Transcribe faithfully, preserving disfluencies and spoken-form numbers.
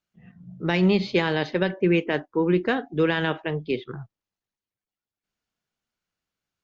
Va iniciar la seva activitat pública durant el franquisme.